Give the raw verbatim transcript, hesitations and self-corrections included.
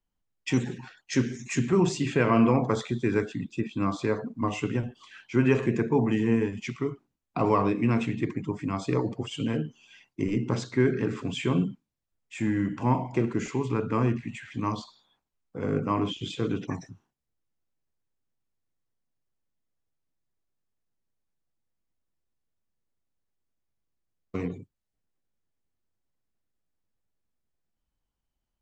Tu, tu, tu peux aussi faire un don parce que tes activités financières marchent bien. Je veux dire que tu n'es pas obligé, tu peux avoir une activité plutôt financière ou professionnelle et parce qu'elle fonctionne, tu prends quelque chose là-dedans et puis tu finances euh, dans le social de ton enfant. Oui.